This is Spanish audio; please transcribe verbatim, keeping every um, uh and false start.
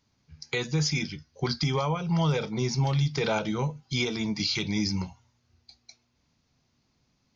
Es decir, cultivaba el modernismo literario y el indigenismo.